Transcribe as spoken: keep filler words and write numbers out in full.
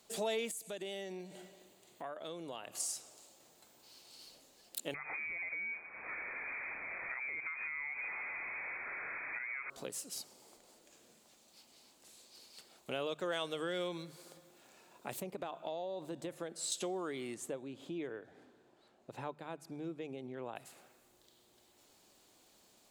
place, but in our own lives. And places. When I look around the room, I think about all the different stories that we hear of how God's moving in your life.